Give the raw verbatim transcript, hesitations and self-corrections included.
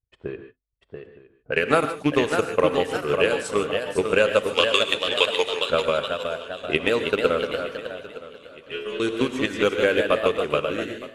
Ренард кутался в промокшую рясу, упрятав ладони глубоко в рукава, и мелко дрожал. Тяжелые тучи извергали потоки воды,